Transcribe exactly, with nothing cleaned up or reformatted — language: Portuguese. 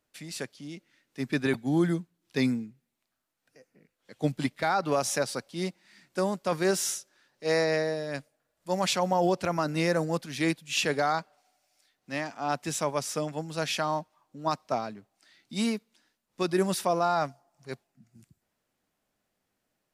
difícil aqui, tem pedregulho, tem, é complicado o acesso aqui. Então, talvez, é, vamos achar uma outra maneira, um outro jeito de chegar, né, a ter salvação. Vamos achar um atalho. E poderíamos falar,